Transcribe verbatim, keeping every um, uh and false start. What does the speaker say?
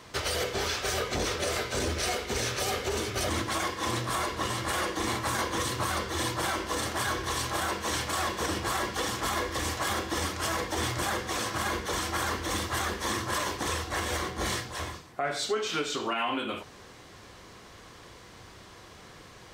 I've switched this around in the